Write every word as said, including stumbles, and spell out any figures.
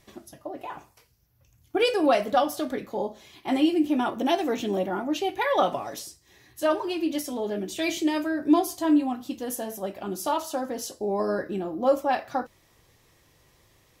I was like, holy cow. But either way, the doll's still pretty cool. And they even came out with another version later on where she had parallel bars. So I'm going to give you just a little demonstration of her. Most of the time you want to keep this as like on a soft surface or, you know, low flat carpet.